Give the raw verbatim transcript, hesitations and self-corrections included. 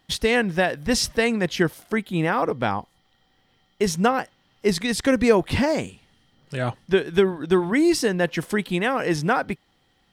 understand that this thing that you're freaking out about is not is it's going to be okay. Yeah. The the the reason that you're freaking out is not because